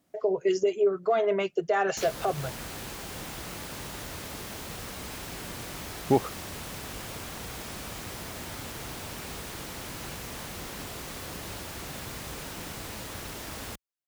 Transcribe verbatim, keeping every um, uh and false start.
is that you're going to make the data set public. Ooh.